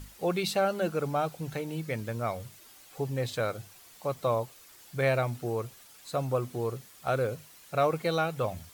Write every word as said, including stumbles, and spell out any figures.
ओडिशा नोगोरमा खुंथायनि बेन्दोंआव भुबनेश्वर, कटक, बेरहामपुर, सम्बलपुर आरो राउरकेला दं।